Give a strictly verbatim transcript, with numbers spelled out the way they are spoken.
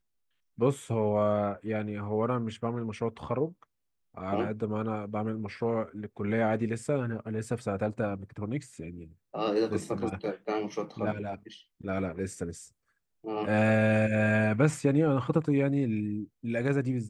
بص هو يعني هو انا مش بعمل مشروع تخرج على اه. قد ما انا بعمل مشروع للكليه عادي. لسه انا أنا لسه في سنه ثالثه ميكاترونكس يعني. اه، اذا كنت لسه فاكر ما بتعمل مشروع لا تخرج. لا ماشي. لا لا لسه لسه اه. آه بس يعني انا خططي يعني ال- الاجازه دي